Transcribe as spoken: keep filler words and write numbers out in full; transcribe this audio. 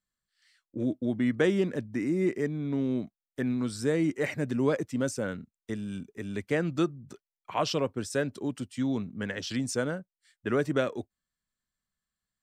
و وبيبيّن قد إيه إنه إنه إزاي إحنا دلوقتي مثلًا ال اللي كان ضد عشرة بالمية auto tune من عشرين سنة دلوقتي بقى